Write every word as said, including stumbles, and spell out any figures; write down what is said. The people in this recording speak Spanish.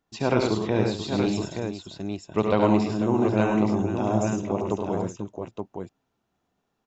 resurge de sus cenizas, protagonizando una gran remontada en el cuarto puesto.